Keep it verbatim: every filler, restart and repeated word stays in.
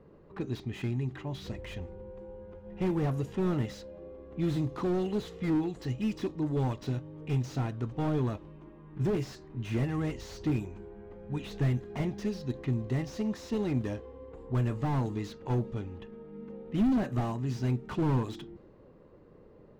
Look at this machine in cross section. Here we have the furnace, using coal as fuel to heat up the water inside the boiler. This generates steam, which then enters the condensing cylinder when a valve is opened. The inlet valve is then closed.